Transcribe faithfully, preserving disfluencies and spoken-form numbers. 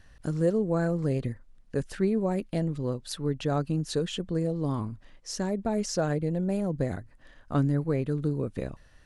A little while later, the three white envelopes were jogging sociably along, side by side in a mailbag, on their way to Louisville.